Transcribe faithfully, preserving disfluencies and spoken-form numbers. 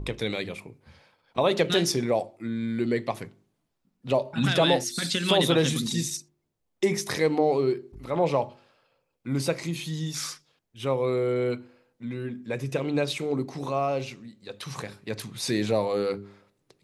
Captain America, je trouve. En vrai, Captain, ouais. c'est genre le mec parfait. Genre, Après, littéralement, ouais, sens de la justice extrêmement... Euh, vraiment, genre, le sacrifice, genre, euh, le, la détermination, le courage, il y a tout, frère. Il y a tout. C'est genre... Euh,